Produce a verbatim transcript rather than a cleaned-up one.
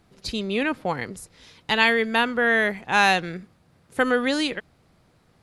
team uniforms. And I remember um, from a really